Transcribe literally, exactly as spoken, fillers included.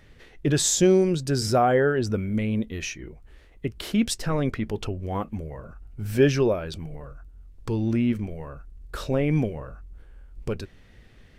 It assumes desire is the main issue. It keeps telling people to want more, visualize more, believe more, claim more, but